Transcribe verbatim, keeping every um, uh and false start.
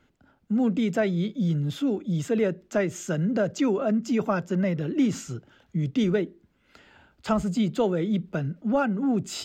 目的在于引述以色列在神的救恩计划之内的历史与地位。创世纪作为一本万物起